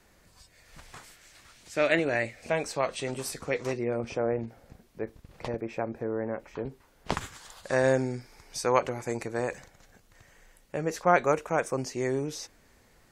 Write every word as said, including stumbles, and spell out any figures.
So anyway, thanks for watching. Just a quick video showing the Kirby shampooer in action. Um, so what do I think of it? Um, it's quite good, quite fun to use.